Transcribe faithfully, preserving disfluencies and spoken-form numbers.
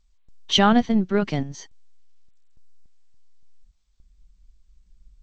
Jonathan Brookins.